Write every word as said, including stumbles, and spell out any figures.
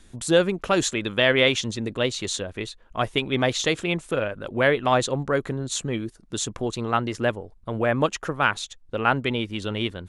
Observing closely the variations in the glacier surface, I think we may safely infer that where it lies unbroken and smooth, the supporting land is level, and where much crevassed, the land beneath is uneven.